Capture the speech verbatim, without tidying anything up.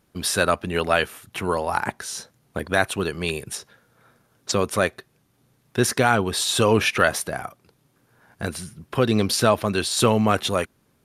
set up in your life to relax. Like, that's what it means. So it's like, this guy was so stressed out and putting himself under so much, like,